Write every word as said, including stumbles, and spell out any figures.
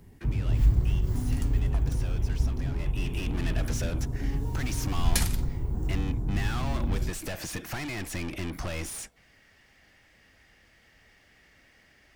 Maybe like eight, ten minute episodes or something like that. Eight, eight minute episodes. Pretty small. And now with this deficit financing in place,